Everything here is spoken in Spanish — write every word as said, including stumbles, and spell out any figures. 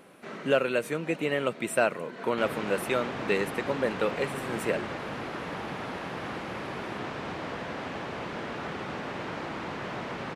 La relación que tienen los Pizarro con la fundación de este convento es esencial.